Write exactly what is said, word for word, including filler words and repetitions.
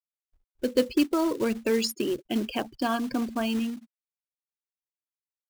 But the people were thirsty and kept on complaining.